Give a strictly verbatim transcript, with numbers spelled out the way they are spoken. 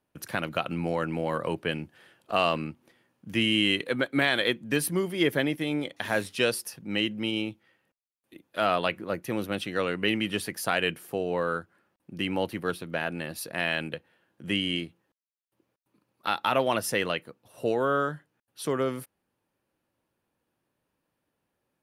it's kind of gotten more and more open. Um, the man, it, this movie, if anything, has just made me, uh, like like Tim was mentioning earlier, made me just excited for the Multiverse of Madness and the, I, I don't want to say like horror sort of